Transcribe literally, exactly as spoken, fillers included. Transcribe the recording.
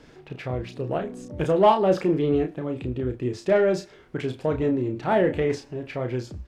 to charge the lights. It's a lot less convenient than what you can do with the Asteras, which is plug in the entire case and it charges